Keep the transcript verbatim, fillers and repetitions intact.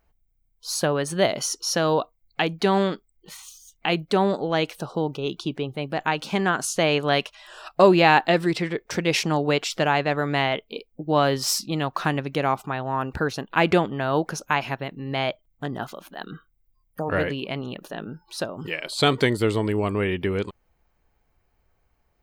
so is this. So I don't, I don't like the whole gatekeeping thing, but I cannot say like, oh yeah, every tra- traditional witch that I've ever met was, you know, kind of a get off my lawn person. I don't know because I haven't met enough of them, or right. really any of them. So yeah, some things there's only one way to do it.